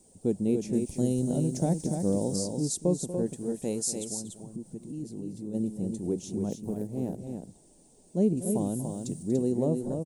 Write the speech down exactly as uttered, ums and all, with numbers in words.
good-natured, plain, unattractive girls who spoke of her to her face as one who could easily do anything to which she might put her hand. Lady Fawn did really love her.